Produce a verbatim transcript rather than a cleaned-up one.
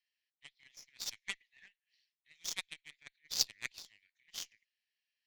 Donc, il faut la se rémunérer et vous souhaite de bonnes vacances, c'est moi qui suis en vacances.